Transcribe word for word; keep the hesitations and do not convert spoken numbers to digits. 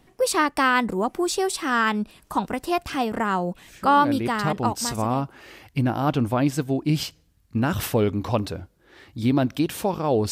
วิชาการหรือว่าผู้เชี่ยวชาญของประเทศไทยเราก็มีการออกมาแสดง in einer Art und Weise wo ich nachfolgen konnte. Jemand geht voraus